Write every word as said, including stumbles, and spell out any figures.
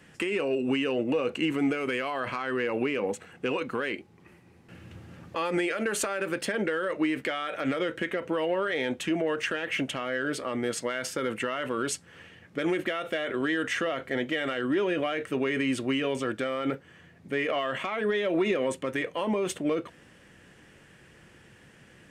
scale wheel look, even though they are high rail wheels. They look great. On the underside of the tender, we've got another pickup roller and two more traction tires on this last set of drivers. Then we've got that rear truck, and again, I really like the way these wheels are done. They are high rail wheels, but they almost look